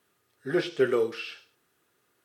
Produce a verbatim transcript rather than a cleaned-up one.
lusteloos